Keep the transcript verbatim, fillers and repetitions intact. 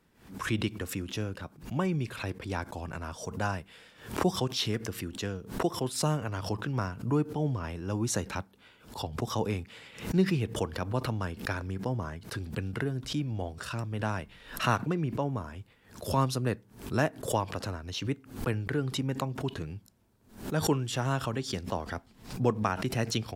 predict the future ครับไม่มีใครพยากรณ์อนาคตได้พวกเขา shape the future พวกเขาสร้างอนาคตขึ้นมาด้วยเป้าหมายและวิสัยทัศน์ของพวกเขาเองนี่คือเหตุผลครับว่าทำไมการมีเป้าหมายถึงเป็นเรื่องที่มองข้ามไม่ได้หากไม่มีเป้าหมายความสำเร็จและความปรารถนาในชีวิตเป็นเรื่องที่ไม่ต้องพูดถึงและคุณชาฮาเขาได้เขียนต่อครับบทบาทที่แท้จริงของ